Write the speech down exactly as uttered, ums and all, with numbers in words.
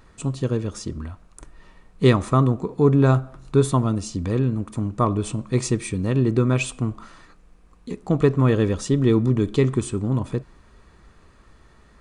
sont irréversibles. Et enfin, donc au-delà de cent vingt décibels, donc on parle de son exceptionnel, les dommages seront complètement irréversibles et au bout de quelques secondes, en fait,